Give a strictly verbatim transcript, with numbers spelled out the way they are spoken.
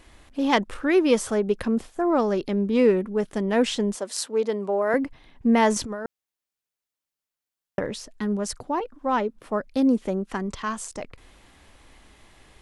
He had previously become thoroughly imbued with the notions of Swedenborg, Mesmer, and was quite ripe for anything fantastic.